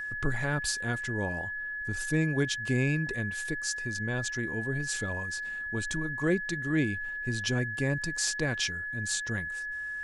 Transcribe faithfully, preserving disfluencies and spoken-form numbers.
But perhaps, after all, the thing which gained and fixed his mastery over his fellows was to a great degree his gigantic stature and strength.